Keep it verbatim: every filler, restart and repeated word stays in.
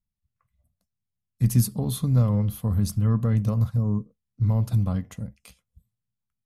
It is also known for its nearby downhill mountain bike track.